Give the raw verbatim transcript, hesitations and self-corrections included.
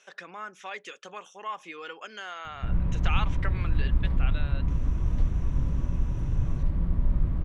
كمان فايت يعتبر خرافي، ولو أن أنت تعرف كم البت على